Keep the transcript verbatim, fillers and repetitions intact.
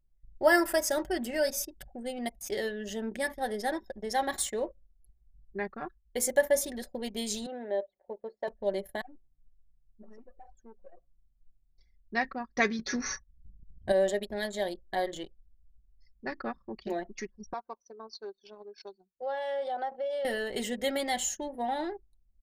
Ouais, en fait, c'est un peu dur ici de trouver une activité. J'aime bien faire des arts, des arts martiaux. D'accord? Et c'est pas facile de trouver des gyms euh, qui proposent ça pour les femmes. Donc c'est Mhm. pas partout, quoi. D'accord. T'habites où? Euh, j'habite en Algérie, à Alger. D'accord, ok. Ouais. Tu trouves pas forcément ce, ce genre de choses. Ouais, il y en avait. Euh, et je déménage souvent.